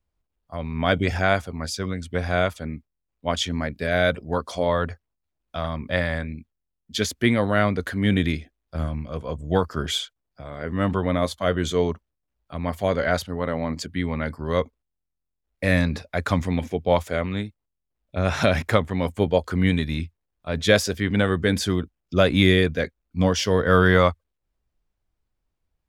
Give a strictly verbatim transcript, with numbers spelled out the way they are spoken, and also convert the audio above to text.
on my behalf and my siblings' behalf, and watching my dad work hard, um, and just being around the community um, of, of workers. Uh, I remember when I was five years old, uh, my father asked me what I wanted to be when I grew up. And I come from a football family. Uh, I come from a football community. Uh, Jess, if you've never been to Laie, that North Shore area,